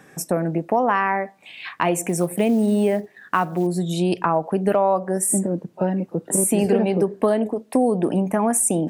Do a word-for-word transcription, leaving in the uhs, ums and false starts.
transtorno bipolar, a esquizofrenia, abuso de álcool e drogas, síndrome do pânico, tudo, síndrome do pânico, tudo. Então, assim,